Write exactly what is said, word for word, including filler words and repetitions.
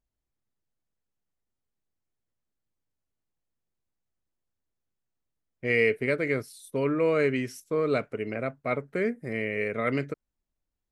Eh, fíjate que solo he visto la primera parte. Eh, realmente